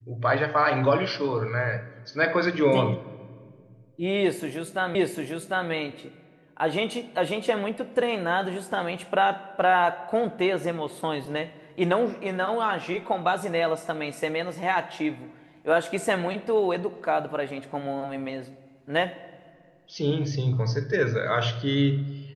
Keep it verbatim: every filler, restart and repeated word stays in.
o pai já fala, engole o choro, né? Isso não é coisa de homem. Isso, justamente, isso, justamente. A gente, a gente é muito treinado justamente para conter as emoções, né? E não, e não agir com base nelas também, ser menos reativo. Eu acho que isso é muito educado para a gente como homem mesmo, né? Sim, sim, com certeza. Eu acho que